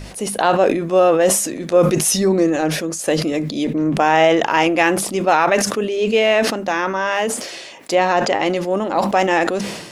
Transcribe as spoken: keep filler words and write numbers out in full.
sich aber über, weißt du, über Beziehungen in Anführungszeichen ergeben, weil ein ganz lieber Arbeitskollege von damals, der hatte eine Wohnung auch bei einer größeren